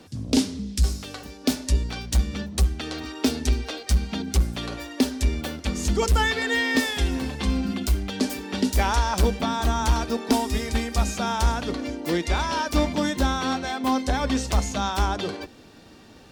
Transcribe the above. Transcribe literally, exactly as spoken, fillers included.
Escuta aí, menino! Carro parado com vidro embaçado. Cuidado, cuidado, é motel disfarçado.